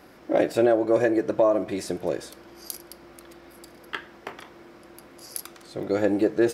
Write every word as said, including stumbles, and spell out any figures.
Alright, so now we'll go ahead and get the bottom piece in place. So we'll go ahead and get this